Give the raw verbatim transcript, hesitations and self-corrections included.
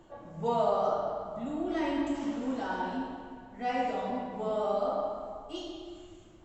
Verb, blue line to blue line, write down verb